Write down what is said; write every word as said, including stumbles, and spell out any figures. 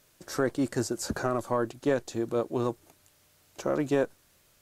tricky because it's kind of hard to get to, but we'll try to get